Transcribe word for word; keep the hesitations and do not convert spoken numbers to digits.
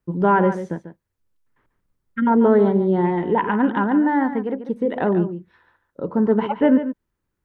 مفضوعة لسه. سبحان الله يعني. لا، عمل عملنا تجارب كتير قوي. كنت بحب